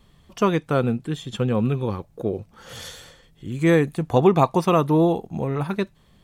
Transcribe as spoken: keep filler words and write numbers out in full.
협조하겠다는 뜻이 전혀 없는 것 같고 이게 이제 법을 바꿔서라도 뭘 하겠